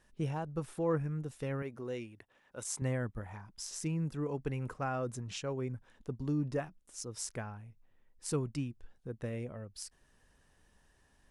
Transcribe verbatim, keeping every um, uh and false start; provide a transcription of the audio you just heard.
He had before him the fairy glade, a snare perhaps, seen through opening clouds and showing the blue depths of sky, so deep that they are obscure.